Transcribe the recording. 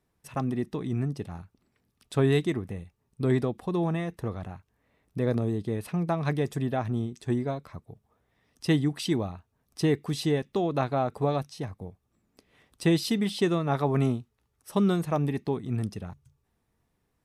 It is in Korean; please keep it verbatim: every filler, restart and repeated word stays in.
사람들이 또 있는지라. 저희에게 이르되 너희도 포도원에 들어가라. 내가 너희에게 상당하게 주리라 하니 저희가 가고 제육 시와 제구 시에 또 나가 그와 같이 하고 제십일 시에도 나가보니 섰는 사람들이 또 있는지라.